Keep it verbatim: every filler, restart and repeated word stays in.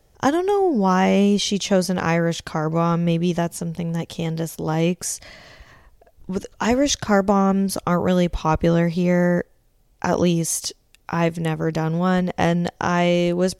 I don't know why she chose an Irish car bomb. Maybe that's something that Candace likes. With Irish car bombs aren't really popular here. At least I've never done one. And I was